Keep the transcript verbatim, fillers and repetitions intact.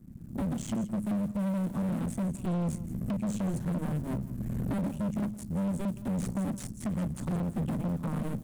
But she was performing on our facilities because she was hungover. Whether he dropped music in response to her time for getting high